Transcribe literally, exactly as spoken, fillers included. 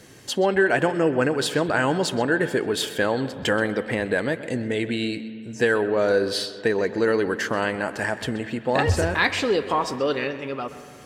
I wondered, I don't know when it was filmed. I almost wondered if it was filmed during the pandemic and maybe there was, they like literally were trying not to have too many people on set. That's actually a possibility. I didn't think about that.